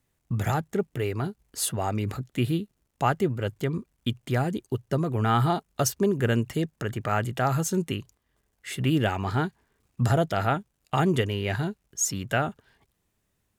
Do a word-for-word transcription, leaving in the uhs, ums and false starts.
भ्रातृप्रेम स्वामिभक्तिः पातिव्रत्यम् इत्यादि उत्तमगुणाः अस्मिन् ग्रन्थे प्रतिपादिताः सन्ति श्रीरामः भरतः आञ्जनेयः सीता